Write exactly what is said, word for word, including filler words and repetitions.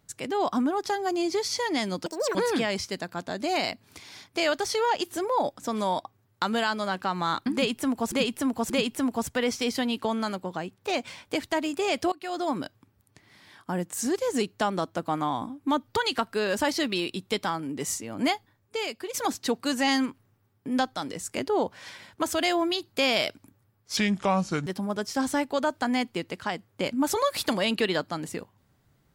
ですけど、安室ちゃんがにじゅっしゅうねんの時にお付き合いしてた方で、うん、で、私はいつも、その、安室の仲間で、いつもコスで、いつもコスで、いつもコスプレして一緒に行く女の子がいて、で、二人で東京ドーム。あれ、ツーデイズ行ったんだったかな。まあ、とにかく最終日行ってたんですよね。で、クリスマス直前だったんですけど、まあ、それを見て、新幹線で友達と最高だったねって言って帰って、まあ、その人も遠距離だったんですよ。